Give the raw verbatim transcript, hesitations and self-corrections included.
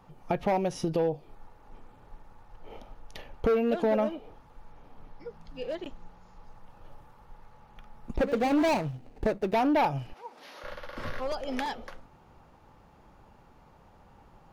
I promise the door. Put it in the oh, corner. Get ready. Put Get the ready. gun down. Put the gun down. I'll let you know.